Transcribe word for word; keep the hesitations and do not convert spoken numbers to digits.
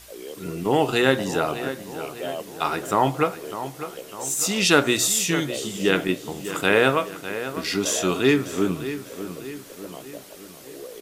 non réalisable. Par exemple, si j'avais su qu'il y avait ton frère, je serais venu.